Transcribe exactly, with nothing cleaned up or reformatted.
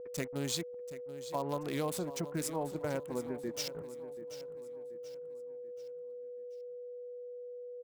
teknolojik teknolojik anlamda iyi olsaydı çok karizma olduğu bir hayat olabilir diye düşünüyorum.